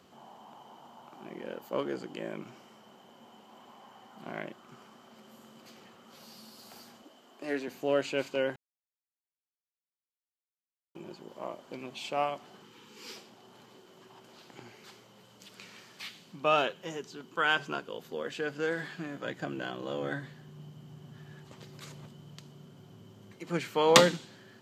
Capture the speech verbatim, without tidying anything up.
I get it. Focus again. Alright. Here's your floor shifter. In, this, uh, in the shop. But it's a brass knuckle floor shifter. And if I come down lower, you push forward.